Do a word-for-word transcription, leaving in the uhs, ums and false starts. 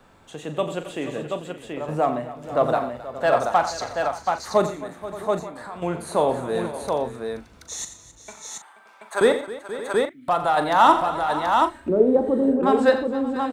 Muszę się dobrze przyjrzeć, dobrze przyjrzeć. Sprawdzamy. Dobra, teraz patrzcie, teraz patrzcie. Wchodzimy, wchodzimy. Hamulcowy, hamulcowy. Tryb, tryb, badania, badania. No i ja podejrzewam, że...